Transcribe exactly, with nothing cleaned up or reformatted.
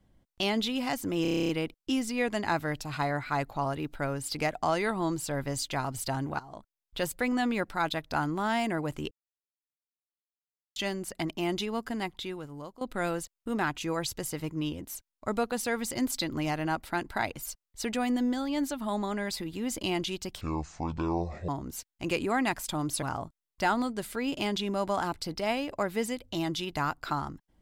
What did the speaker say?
Angie has made it easier than ever to hire high-quality pros to get all your home service jobs done well. Just bring them your project online or with the questions, and Angie will connect you with local pros who match your specific needs. Or book a service instantly at an upfront price. So join the millions of homeowners who use Angie to care for their homes and get your next home well. Download the free Angie mobile app today or visit Angie dot com.